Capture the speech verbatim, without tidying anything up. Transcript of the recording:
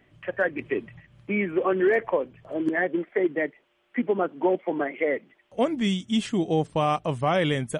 targeted. He is on record on having said that people must go for my head. On the issue of uh, violence,